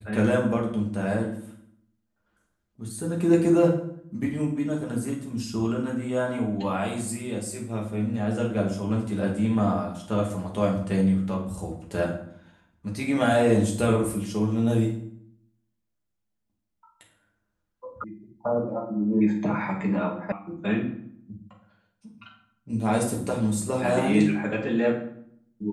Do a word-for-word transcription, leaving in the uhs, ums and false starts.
الكلام برضو انت عارف. بس انا كده كده بيني وبينك انا زهقت من الشغلانه دي يعني، وعايز ايه اسيبها فاهمني، عايز ارجع لشغلانتي القديمه اشتغل في مطاعم تاني وطبخ وبتاع. ما تيجي معايا نشتغل في الشغلانه دي؟ حاول يعني يفتحها كده او حاجه، فاهم؟ انت عايز تفتح مصلحه يعني ايه يعني؟ الحاجات اللي هي